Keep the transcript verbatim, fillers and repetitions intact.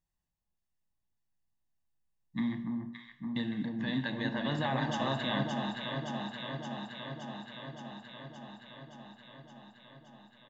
مم. ال- فهمتك، بيتغذى على حشرات يعني.